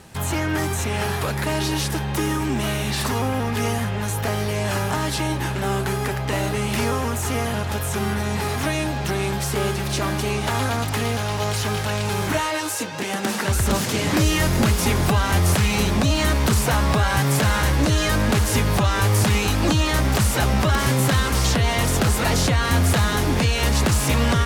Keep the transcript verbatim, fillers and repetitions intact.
В темноте покажи, что ты умеешь. В клубе на столе очень много коктейлей, и у всех пацаны. Ring, ring, все девчонки. Открывал шампейн, правил себе на кроссовке. Нет мотивации, нет тусоваться. Нет мотивации, нет тусоваться. В шесть возвращаться, вечно семнадцать.